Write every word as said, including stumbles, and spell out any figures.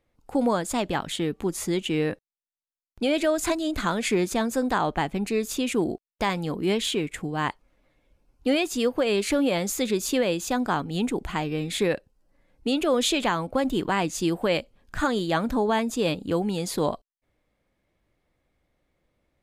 库莫再表示不辞职。纽约州餐厅堂食将增到 百分之七十五， 但纽约市除外。纽约集会声援四十七位香港民主派人士。民众市长官邸外集会，抗议羊头湾建游民所。